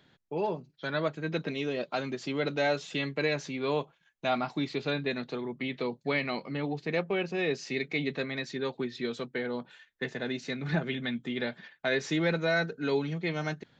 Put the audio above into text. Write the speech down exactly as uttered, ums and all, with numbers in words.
Oh, suena bastante entretenido y a a decir verdad siempre ha sido la más juiciosa de nuestro grupito. Bueno, me gustaría poderse decir que yo también he sido juicioso, pero te estará diciendo una vil mentira. A decir verdad, lo único que me ha mantenido